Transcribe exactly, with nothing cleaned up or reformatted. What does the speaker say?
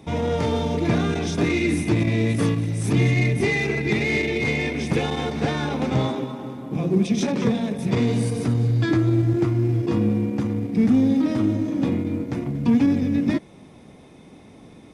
Каждый здесь с нетерпением ждет давно, получишь опять весть.